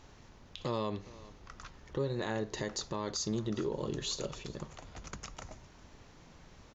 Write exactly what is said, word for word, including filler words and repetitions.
Um, go ahead and add text box. You need to do all your stuff, you know.